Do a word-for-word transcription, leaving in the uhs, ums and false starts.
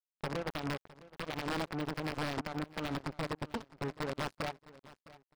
febrero, cuando por la mañana comenzamos a levantarnos con la noticia de que